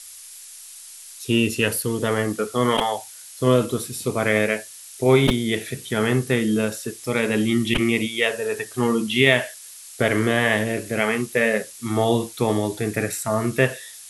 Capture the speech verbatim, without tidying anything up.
Sì, sì, assolutamente, sono, sono del tuo stesso parere. Poi effettivamente il settore dell'ingegneria e delle tecnologie per me è veramente molto, molto interessante